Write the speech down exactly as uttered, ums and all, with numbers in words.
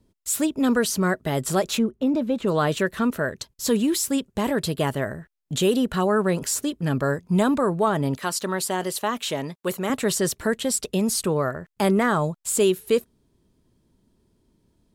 Sleep Number Smart Beds let you individualize your comfort so you sleep better together. J D Power ranks Sleep Number number one in customer satisfaction with mattresses purchased in-store. And now, save fifty